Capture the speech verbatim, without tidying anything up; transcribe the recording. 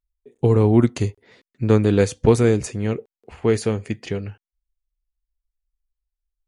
Orourke, donde la esposa del Señor fue su anfitriona.